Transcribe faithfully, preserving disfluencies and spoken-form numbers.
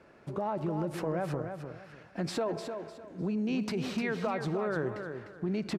God, you'll live forever. And so we need to hear God's word. We need to